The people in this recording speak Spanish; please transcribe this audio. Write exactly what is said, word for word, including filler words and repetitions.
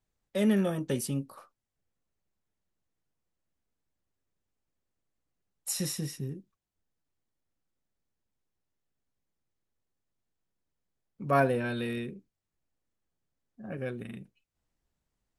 En el noventa y cinco. Sí, sí, sí. Vale, vale. Hágale.